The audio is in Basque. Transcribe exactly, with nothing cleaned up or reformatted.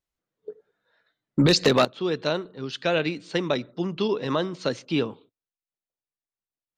Beste batzuetan euskarari zenbait puntu eman zaizkio.